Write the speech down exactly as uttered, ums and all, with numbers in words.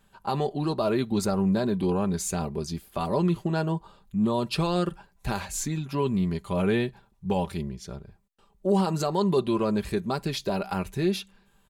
اما او رو برای گذروندن دوران سربازی فرا میخونن و ناچار تحصیل رو نیمه کاره باقی میذاره. او همزمان با دوران خدمتش در ارتش